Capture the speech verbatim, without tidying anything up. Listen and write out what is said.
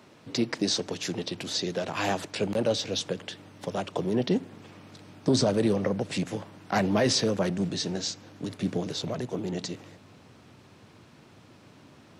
Take this opportunity to say that I have tremendous respect for that community. Those are very honorable people. And myself, I do business with people in the Somali community.